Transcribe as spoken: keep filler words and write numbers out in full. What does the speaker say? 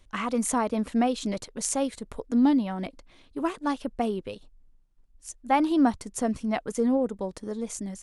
I had inside information that it was safe to put the money on it. You act like a baby." Then he muttered something that was inaudible to the listeners.